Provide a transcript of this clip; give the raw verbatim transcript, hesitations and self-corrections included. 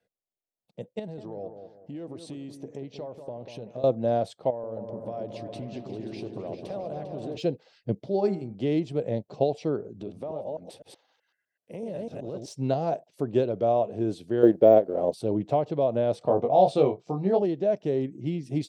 And in his role, he oversees the H R function of NASCAR and provides strategic leadership around talent acquisition, employee engagement, and culture development. And let's not forget about his varied background. So we talked about NASCAR, but also for nearly a decade, he's he's